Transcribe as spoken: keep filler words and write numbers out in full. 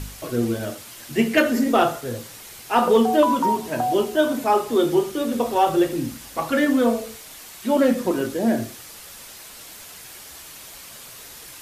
हुए हैं। दिक्कत इसी बात से है, आप बोलते हो कि झूठ है, बोलते हो कि फालतू है, बोलते हो कि बकवास है, लेकिन पकड़े हुए हो, क्यों नहीं छोड़ देते हैं?